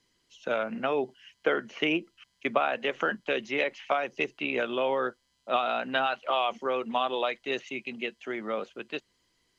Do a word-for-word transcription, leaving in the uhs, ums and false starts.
uh, no third seat. If you buy a different uh, G X five fifty, a lower, uh, not off-road model like this, you can get three rows. But this